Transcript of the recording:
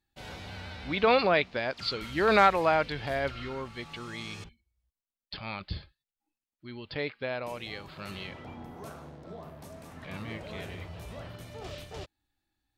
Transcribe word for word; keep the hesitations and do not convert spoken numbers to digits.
We don't like that, so you're not allowed to have your victory taunt. We will take that audio from you. Come here, kitty.